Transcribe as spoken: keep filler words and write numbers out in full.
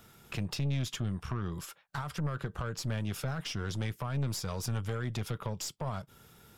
continues to improve, aftermarket parts manufacturers may find themselves in a very difficult spot.